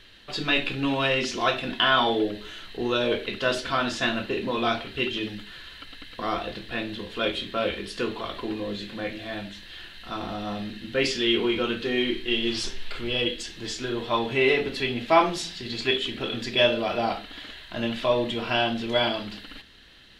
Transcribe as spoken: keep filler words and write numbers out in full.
To make a noise like an owl, although it does kind of sound a bit more like a pigeon, but it depends what floats your boat. It's still quite a cool noise you can make with your hands. Um, basically all you got to do is create this little hole here between your thumbs, so you just literally put them together like that and then fold your hands around.